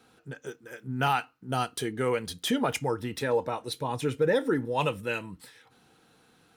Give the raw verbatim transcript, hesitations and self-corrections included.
not not to go into too much more detail about the sponsors, but every one of them